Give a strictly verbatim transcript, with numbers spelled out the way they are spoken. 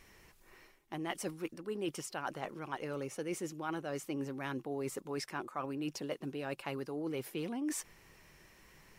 And that's a we need to start that right early. So this is one of those things around boys, that boys can't cry. We need to let them be okay with all their feelings.